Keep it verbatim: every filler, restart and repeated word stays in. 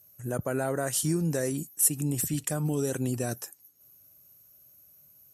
La palabra Hyundai significa modernidad.